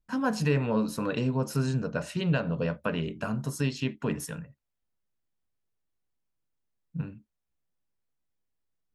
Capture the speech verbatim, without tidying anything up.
田町でもその英語通じるんだったらフィンランドがやっぱりダントツいちいっぽいですよね。うん。